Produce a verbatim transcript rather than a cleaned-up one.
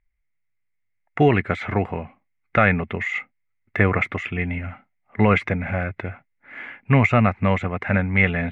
Puolikas ruho, tainnutus, teurastuslinja, loisten häätö. Nuo sanat nousevat hänen mieleensä